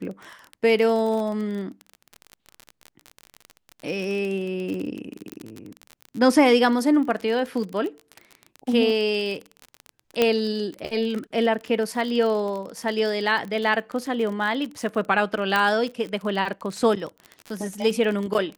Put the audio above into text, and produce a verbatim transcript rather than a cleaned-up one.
ejemplo. Pero eh, no sé, digamos en un partido de fútbol que el, el, el arquero salió, salió de la, del arco, salió mal y se fue para otro lado y que dejó el arco solo. Entonces le hicieron un gol.